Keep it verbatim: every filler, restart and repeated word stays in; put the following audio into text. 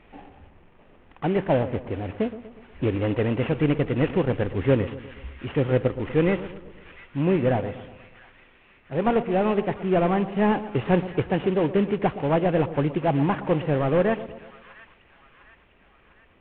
han dejado de gestionarse y evidentemente eso tiene que tener sus repercusiones, y sus repercusiones muy graves. Además, los ciudadanos de Castilla-La Mancha están, están siendo auténticas cobayas de las políticas más conservadoras